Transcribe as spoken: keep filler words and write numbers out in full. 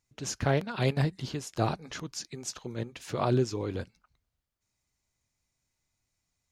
Gibt es kein einheitliches Datenschutzinstrument für alle Säulen.